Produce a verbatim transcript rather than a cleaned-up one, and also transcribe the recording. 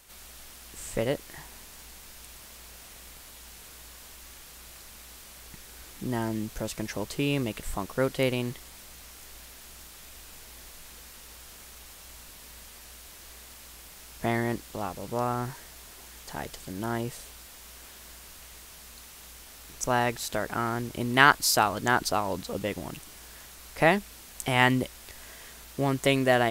fit it. And then press Control T, make it funk rotating. Parent, blah blah blah. Tied to the knife. Flag, start on, and not solid. Not solid's a big one. Okay? And one thing that I